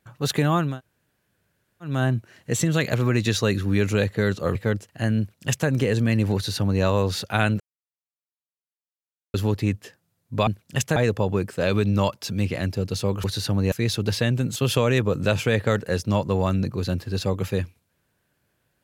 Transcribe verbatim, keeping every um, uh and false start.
What's going on, man? Man, it seems like everybody just likes weird records or records, and this didn't get as many votes as some of the others, and it was voted but it's by the public that it would not make it into a discography to some of the other. So Descendants, so sorry, but this record is not the one that goes into discography.